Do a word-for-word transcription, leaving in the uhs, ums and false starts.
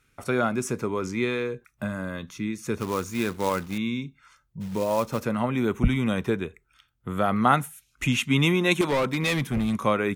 هفته آینده سه تا بازی چی سه تا بازی واردی با تاتنهام، لیورپول و یونایتده و من پیش بینیم اینه که واردی نمیتونه این کارایی